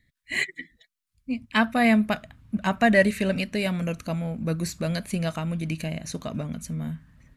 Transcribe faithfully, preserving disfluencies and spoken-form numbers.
Apa yang pa- apa dari film itu yang menurut kamu bagus banget sehingga kamu jadi kayak suka banget sama?